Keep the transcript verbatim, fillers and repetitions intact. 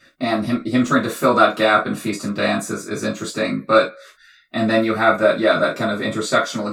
And him him trying to fill that gap in Feast and Dance is, is interesting. But and then you have that, yeah, that kind of intersectional